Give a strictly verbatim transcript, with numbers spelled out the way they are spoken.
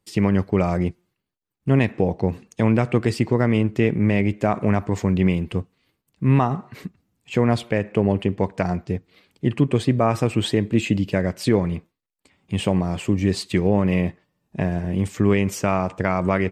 testimoni oculari. Non è poco, è un dato che sicuramente merita un approfondimento, ma c'è un aspetto molto importante. Il tutto si basa su semplici dichiarazioni, insomma suggestione, eh, influenza tra varie